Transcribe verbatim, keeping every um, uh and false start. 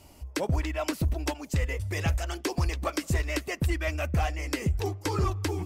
Wabulira musupu ng'omucere, beera kano ntumune pa michene, tetsibenga kanene. Kukuluku.